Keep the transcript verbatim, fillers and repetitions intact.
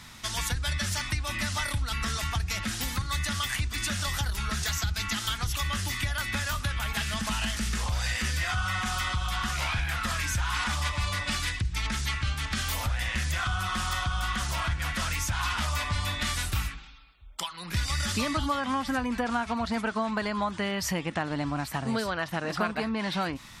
Somos el verde sativo que va rulando en los parques. Unos nos llaman hippies y otros garrulos. Ya sabes, llámanos como tú quieras, pero de bailar no pares. Bohemio, bohemio autorizado. Bohemio, bohemio autorizado. Con un ritmo... Tiempos modernos en la linterna, como siempre, con Belén Montes. ¿Qué tal, Belén? Buenas tardes. Muy buenas tardes, ¿Con Marta. quién vienes hoy?